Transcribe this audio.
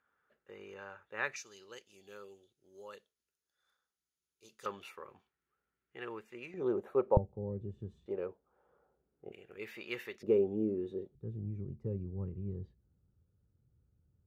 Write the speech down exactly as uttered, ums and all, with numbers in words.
They uh, they actually let you know what it comes from. You know, with the, usually with football cards, it's just, you know, you know, if if it's game used, it doesn't usually tell you what it is.